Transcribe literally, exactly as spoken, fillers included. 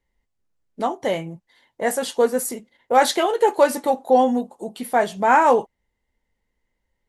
Não tenho. Essas coisas assim. Eu acho que a única coisa que eu como, o que faz mal,